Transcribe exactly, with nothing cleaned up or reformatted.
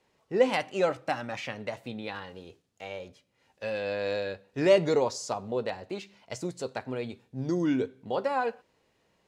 Lehet értelmesen definiálni egy ö, legrosszabb modellt is, ezt úgy szokták mondani, hogy null modell,